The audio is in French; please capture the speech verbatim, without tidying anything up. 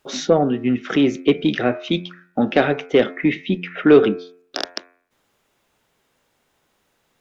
s'orne d'une frise épigraphique en caractères kufiques fleuris.